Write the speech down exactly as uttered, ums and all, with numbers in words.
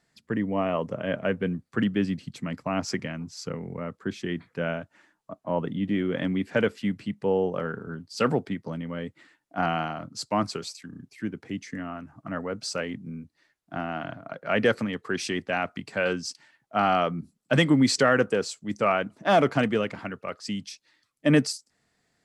It's pretty wild. I, I've been pretty busy teaching my class again, so I appreciate uh, all that you do. And we've had a few people, or, or several people anyway, uh, sponsors through through the Patreon on our website, and uh, I, I definitely appreciate that, because um, I think when we started this, we thought, eh, it'll kind of be like a hundred bucks each, and it's